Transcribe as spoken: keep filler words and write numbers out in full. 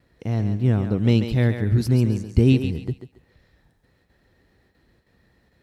And, you know, the main character, whose name is David,